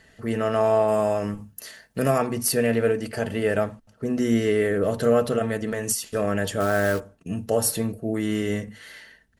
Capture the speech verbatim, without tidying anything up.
Qui non ho, non ho ambizioni a livello di carriera, quindi ho trovato la mia dimensione, cioè un posto in cui